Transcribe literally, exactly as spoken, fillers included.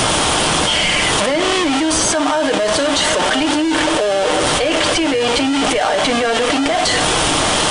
Then we use some other method for clicking or activating the item you are looking at.